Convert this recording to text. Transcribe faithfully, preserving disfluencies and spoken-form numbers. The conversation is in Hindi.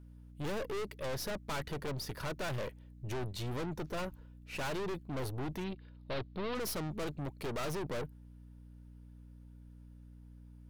यह एक ऐसा पाठ्यक्रम सिखाता है जो जीवंतता, शारीरिक मजबूती और पूर्ण संपर्क मुक्केबाजी पर